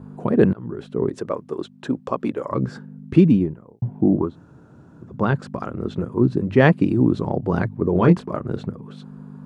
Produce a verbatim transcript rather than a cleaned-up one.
quite a number of stories about those two puppy dogs. Petey, you know, who was with a black spot on his nose, and Jackie, who was all black with a white spot on his nose.